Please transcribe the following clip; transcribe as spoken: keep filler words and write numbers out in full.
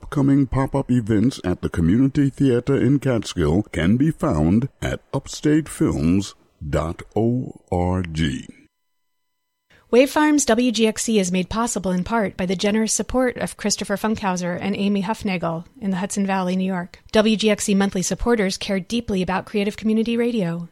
Upcoming pop-up events at the Community Theater in Catskill can be found at upstate films dot org. Wave Farms W G X C is made possible in part by the generous support of Christopher Funkhauser and Amy Huffnagel in the Hudson Valley, New York. W G X C monthly supporters care deeply about creative community radio.